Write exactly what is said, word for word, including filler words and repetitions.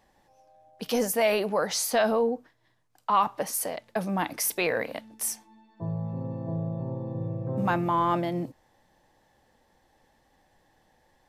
because they were so opposite of my experience. My mom and